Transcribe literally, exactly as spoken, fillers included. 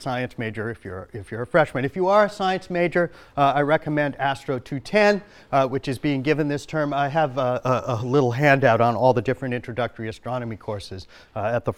science major if you're, if you're a freshman. If you are a science major, uh, I recommend Astro two ten, uh, which is being given this term. I have a, a, a little handout on all the different introductory astronomy courses uh, at the